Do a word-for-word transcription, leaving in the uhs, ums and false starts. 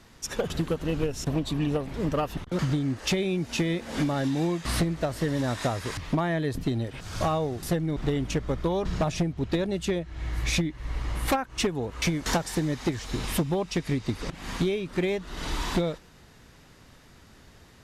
Știu că trebuie să fim civilizați în trafic. Din ce în ce mai mult sunt asemenea cazuri, mai ales tineri. Au semnul de începător, mașini puternice și fac ce vor. Și taximetriștii, sub orice critică. Ei cred că